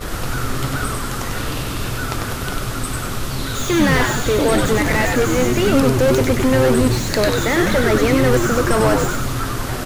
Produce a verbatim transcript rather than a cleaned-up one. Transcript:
семнадцатый ордена Красной Звезды и методика кинологического центра военного судоходства.